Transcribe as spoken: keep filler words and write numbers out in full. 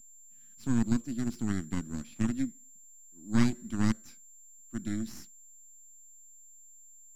So I'd love to hear the story of Dead Rush. How did you write, direct, produce,